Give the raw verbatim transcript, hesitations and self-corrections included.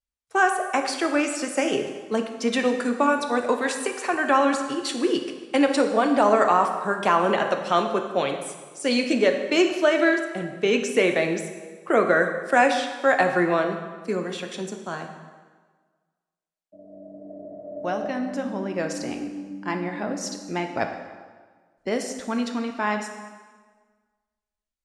Plus, extra ways to save, like digital coupons worth over six hundred dollars each week, and up to one dollar off per gallon at the pump with points. So you can get big flavors and big savings. Kroger, fresh for everyone. Fuel restrictions apply. Welcome to Holy Ghosting. I'm your host, Meg Weber. This twenty twenty-five's